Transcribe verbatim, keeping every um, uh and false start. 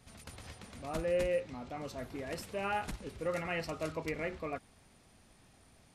Vale, matamos aquí a esta. Espero que no me haya saltado el copyright con la...